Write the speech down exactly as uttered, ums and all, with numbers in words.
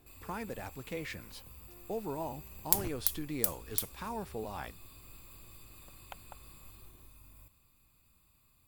private applications. Overall, Olio Studio is a powerful I D E.